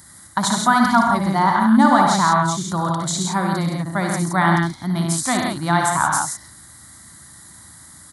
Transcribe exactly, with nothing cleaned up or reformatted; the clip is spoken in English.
I shall find help over there, I know I shall, she thought as she hurried over the frozen ground and made straight for the ice house.